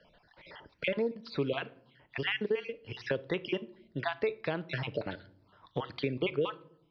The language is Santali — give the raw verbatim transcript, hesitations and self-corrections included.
ᱯᱮᱱᱤᱱᱥᱩᱞᱟᱨ ᱟᱭᱞᱮᱱᱰ ᱨᱮ ᱦᱤᱥᱟᱹᱵ ᱛᱮᱠᱤᱱ ᱜᱟᱛᱮᱜ ᱠᱟᱱ ᱛᱟᱦᱮᱸ ᱠᱟᱱᱟ᱾ ᱩᱱᱠᱤᱱ ᱵᱮᱜᱚᱨ